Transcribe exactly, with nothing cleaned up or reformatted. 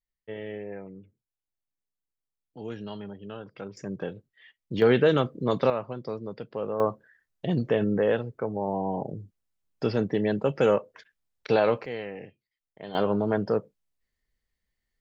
Eh, uy, no, me imagino el call center. Yo ahorita no, no trabajo, entonces no te puedo entender como tu sentimiento, pero claro que en algún momento